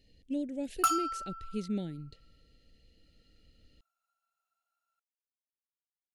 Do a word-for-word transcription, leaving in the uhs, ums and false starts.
Lord Rufford makes up his mind.